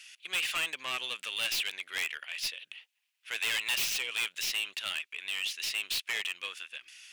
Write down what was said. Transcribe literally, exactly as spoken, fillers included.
You may find a model of the lesser and the greater, I said, for they are necessarily of the same type, and there is the same spirit in both of them.